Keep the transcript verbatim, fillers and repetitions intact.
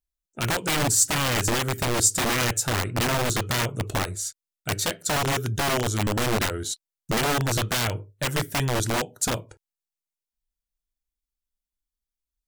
I got downstairs and everything was still airtight. No one was about the place. I checked all the other doors and the windows. No one was about. Everything was locked up.